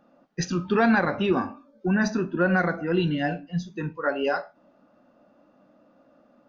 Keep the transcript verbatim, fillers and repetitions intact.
Estructura narrativa: una estructura narrativa lineal en su temporalidad.